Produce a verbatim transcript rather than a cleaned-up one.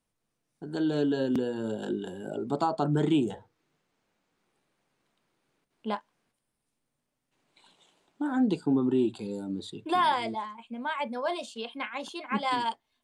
ال- ال- ال- ال- البطاطا البرية. لا ما عندكم أمريكا يا مسكين. لا لا احنا ما عندنا ولا شيء، احنا عايشين على